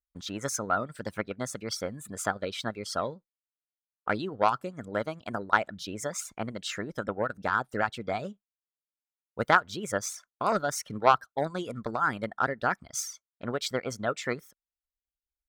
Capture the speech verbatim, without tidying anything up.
Jesus alone for the forgiveness of your sins and the salvation of your soul? Are you walking and living in the light of Jesus and in the truth of the Word of God throughout your day? Without Jesus, all of us can walk only in blind and utter darkness, in which there is no truth